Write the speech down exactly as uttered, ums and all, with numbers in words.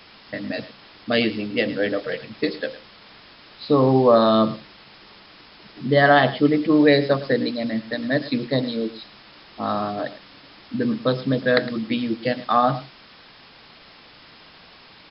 N M S by using the Android operating system. So uh, there are actually two ways of sending an S M S. You can use uh, the first method would be you can ask